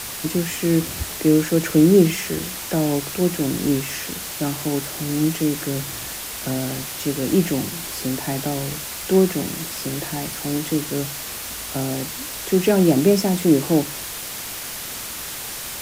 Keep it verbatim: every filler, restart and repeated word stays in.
就是比如说纯意识到多种意识，然后从这个呃这个一种形态到多种形态，从这个呃就这样演变下去以后，